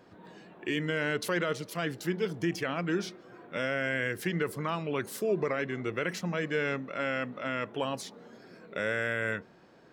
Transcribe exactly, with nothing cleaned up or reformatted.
In uh, tweeduizend vijfentwintig, dit jaar dus, uh, vinden voornamelijk voorbereidende werkzaamheden uh, uh, plaats. Uh,